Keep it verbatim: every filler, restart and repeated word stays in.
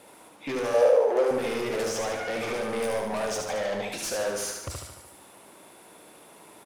He uh, with me is like making a meal of marzipan. He says,